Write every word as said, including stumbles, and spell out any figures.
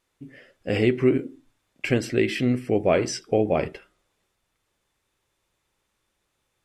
a Hebrew translation for "wise" or "white".